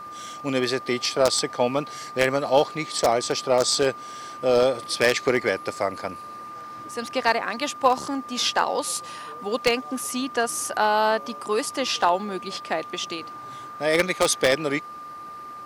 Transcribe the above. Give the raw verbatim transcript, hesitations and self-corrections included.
Universitätsstraße kommen, weil man auch nicht zur Alserstraße äh, zweispurig weiterfahren kann. Sie haben es gerade angesprochen, die Staus. Wo denken Sie, dass äh, die größte Staumöglichkeit besteht? Na, eigentlich aus beiden Richtungen.